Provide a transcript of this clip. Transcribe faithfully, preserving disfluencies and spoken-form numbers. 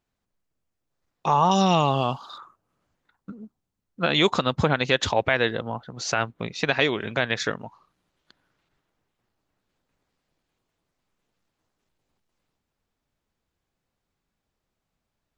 啊，那有可能碰上那些朝拜的人吗？什么三不？现在还有人干这事儿吗？